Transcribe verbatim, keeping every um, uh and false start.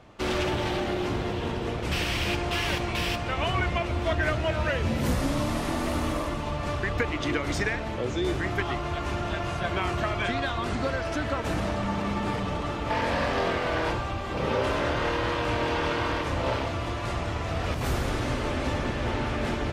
The only motherfucker that won a race. three fifty, G-Dog, you see that? I see it. three fifty. Nah, count that. G-Dog, you go to the street car.